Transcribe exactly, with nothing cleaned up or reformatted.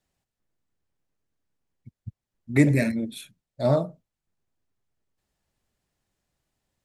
جدا يعني. اه.